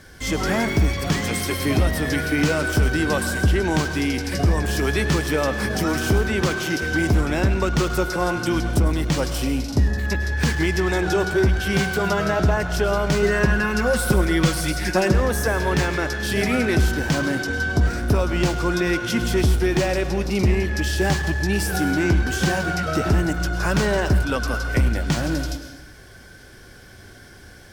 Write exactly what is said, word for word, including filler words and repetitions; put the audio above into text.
چه پرده قصه فیلاتو بی خیال شدی واسه کی مردی گم شدی کجا جور شدی با کی میدونن با دوتا کام دود تو میپاچی میدونن دو پیکی تو من نه بچه ها میرن هنوز تو نیواسی هنوز سمانم شیرینش به همه تا بیام کل اکیب چشم به دره بودی میل به شب بود نیستی میل به شب دهن تو همه اخلاقا عین منه